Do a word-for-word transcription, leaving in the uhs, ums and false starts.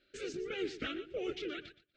This is most unfortunate.